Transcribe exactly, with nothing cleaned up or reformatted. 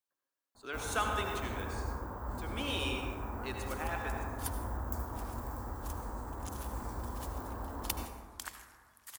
So there's something to this. To me, it's what happened.